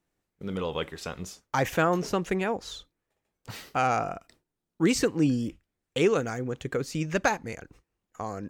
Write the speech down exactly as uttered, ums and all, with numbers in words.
in the middle of like your sentence. I found something else. Uh, recently, Ayla and I went to go see The Batman on